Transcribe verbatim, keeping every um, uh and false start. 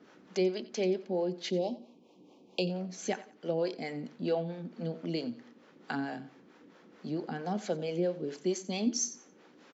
David Tay Poey Cher, Eng Siak Loy, and Yong Nyuk Lin. Uh, you are not familiar with these names?